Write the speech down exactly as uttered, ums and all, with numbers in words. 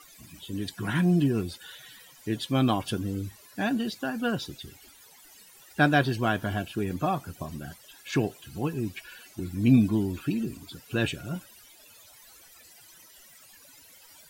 It's in its grandeurs, its monotony, and its diversity. And that is why perhaps we embark upon that short voyage with mingled feelings of pleasure